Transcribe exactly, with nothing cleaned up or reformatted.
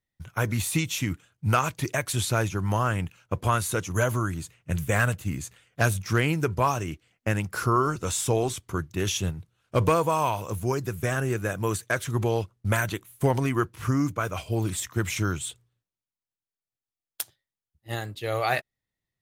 I beseech you not to exercise your mind upon such reveries and vanities as drain the body and incur the soul's perdition. Above all, avoid the vanity of that most execrable magic formerly reproved by the Holy Scriptures. And Joe, I,